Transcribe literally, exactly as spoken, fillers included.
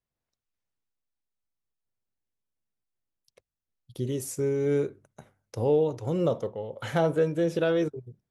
イギリス、どう、どんなとこ全然調べずに。